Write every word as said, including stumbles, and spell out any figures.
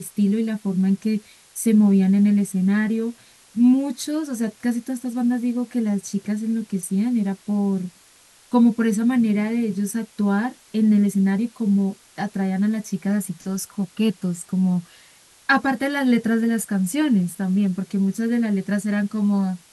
estilo y la forma en que se movían en el escenario. Muchos, o sea, casi todas estas bandas digo que las chicas enloquecían, era por, como por esa manera de ellos actuar en el escenario, y como atraían a las chicas así todos coquetos, como aparte de las letras de las canciones también, porque muchas de las letras eran como